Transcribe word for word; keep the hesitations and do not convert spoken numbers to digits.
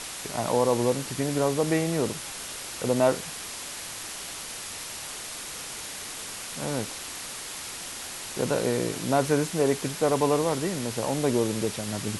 Yani o arabaların tipini biraz da beğeniyorum. Ya da mer evet. Ya da e, Mercedes'in de elektrikli arabaları var değil mi? Mesela onu da gördüm geçenlerde.